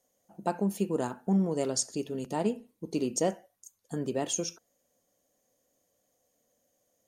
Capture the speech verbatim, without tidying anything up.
Va configurar un model escrit unitari utilitzat en diversos casos.